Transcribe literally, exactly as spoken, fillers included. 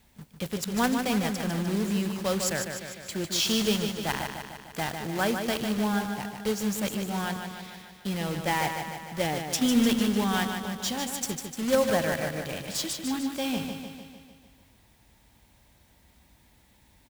If it's one thing that's going to move you closer to achieving that, that life that you want, that business that you want, you know, that, that team that you want, just to feel better every day. It's just one thing.